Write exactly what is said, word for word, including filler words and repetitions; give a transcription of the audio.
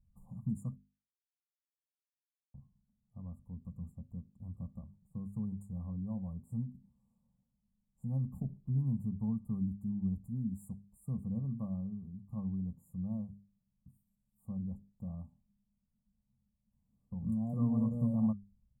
har missat. Jag har bara skål på att de släppte upp en platta. Så, så intresserad har jag varit. Sen, sen är väl kopplingen till Bolltour lite orättvis också. För det är väl bara Carl Willett som är för detta. Ja, det var det.